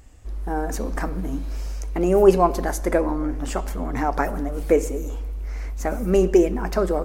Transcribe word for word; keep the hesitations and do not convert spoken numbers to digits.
uh, sort of company, and he always wanted us to go on the shop floor and help out when they were busy. So me being, I told you I